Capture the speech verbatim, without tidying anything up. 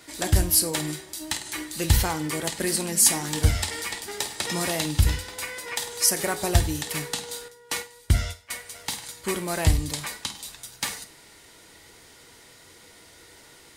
La canzone del fango rappreso nel sangue, morente, s'aggrappa alla vita, pur morendo.